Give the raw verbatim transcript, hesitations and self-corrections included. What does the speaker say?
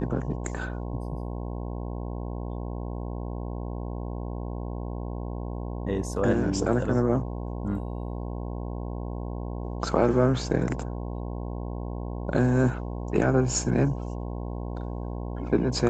يبارك. ايه السؤال؟ اسالك انا بقى مم. سؤال بقى مش سهل ده. آه، ايه عدد السنين في الانسان